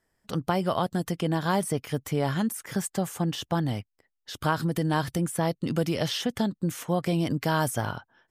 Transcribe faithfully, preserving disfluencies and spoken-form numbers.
und beigeordnete Generalsekretär Hans-Christoph von Sponeck sprach mit den Nachdenkseiten über die erschütternden Vorgänge in Gaza,